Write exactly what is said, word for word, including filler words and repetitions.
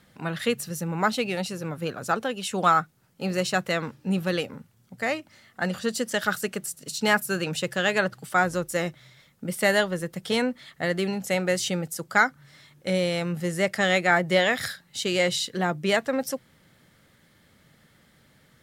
מלחיץ, וזה ממש הגיוני שזה מבהיל. אז אל תרגישו רע עם זה שאתם נבלים, אוקיי? אני חושבת שצריך להחזיק את שני הצדדים, שכרגע לתקופה הזאת זה בסדר וזה תקין, הילדים נמצאים באיזושהי מצוקה, וזה כרגע הדרך שיש להביע את המצוקה,